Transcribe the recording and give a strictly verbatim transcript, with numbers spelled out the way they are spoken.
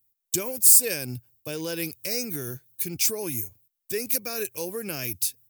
Don't sin by letting anger control you. Think about it overnight